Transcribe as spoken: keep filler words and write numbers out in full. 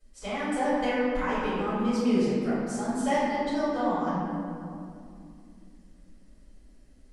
Stands up there piping on his music from sunset until dawn.